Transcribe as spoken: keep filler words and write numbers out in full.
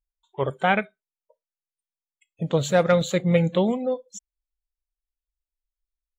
cortar. Entonces habrá un segmento uno,